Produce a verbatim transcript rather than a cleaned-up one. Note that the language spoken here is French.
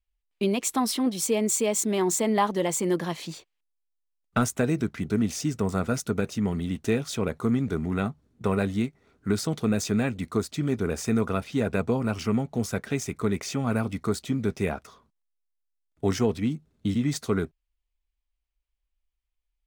Une extension du C N C S met en scène l'art de la scénographie. Installé depuis deux mille six dans un vaste bâtiment militaire sur la commune de Moulins, dans l'Allier, le Centre national du costume et de la scénographie a d'abord largement consacré ses collections à l'art du costume de théâtre. Aujourd'hui, il illustre le